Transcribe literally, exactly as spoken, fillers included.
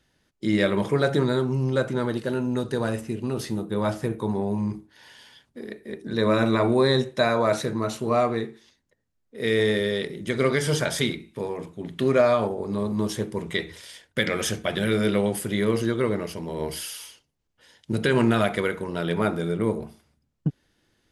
Y a lo mejor un, latino- un latinoamericano no te va a decir no, sino que va a hacer como un... eh, eh, le va a dar la vuelta, va a ser más suave. Eh, yo creo que eso es así, por cultura o no, no sé por qué. Pero los españoles, desde luego, fríos, yo creo que no somos... No tenemos nada que ver con un alemán, desde luego.